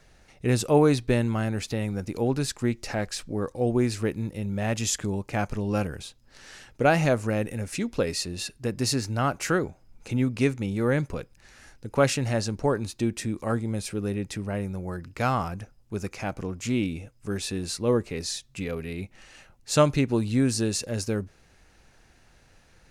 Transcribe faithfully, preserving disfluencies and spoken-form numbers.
It has always been my understanding that the oldest Greek texts were always written in majuscule capital letters. But I have read in a few places that this is not true. Can you give me your input? The question has importance due to arguments related to writing the word God with a capital G versus lowercase God. Some people use this as their